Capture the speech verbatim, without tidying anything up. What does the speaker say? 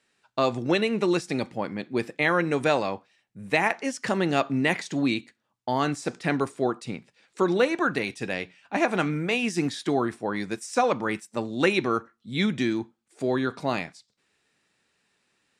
of winning the listing appointment with Aaron Novello, that is coming up next week on September fourteenth. For Labor Day today, I have an amazing story for you that celebrates the labor you do for your clients.